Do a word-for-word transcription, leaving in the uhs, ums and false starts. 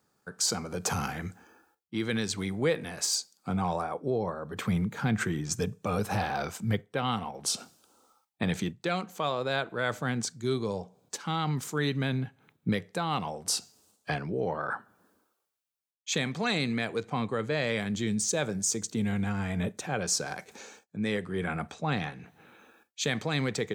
some of the time, even as we witness an all-out war between countries that both have McDonald's. And if you don't follow that reference, Google Tom Friedman, McDonald's, and war. Champlain met with Pontgravé on June seventh, sixteen oh nine at Tadoussac, and they agreed on a plan. Champlain would take a